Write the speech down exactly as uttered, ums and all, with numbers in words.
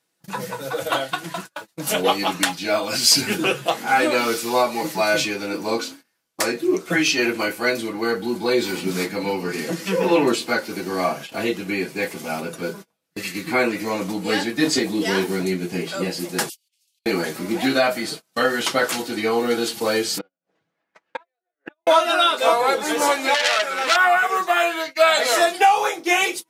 I want you to be jealous. I know, it's a lot more flashier than it looks. But I do appreciate if my friends would wear blue blazers when they come over here. Give a little respect to the garage. I hate to be a dick about it, but if you could kindly throw on a blue blazer. It did say blue blazer in the invitation. Okay. Yes, it did. Anyway, if you could do that, be very respectful to the owner of this place. No, everybody together! I said no engagement!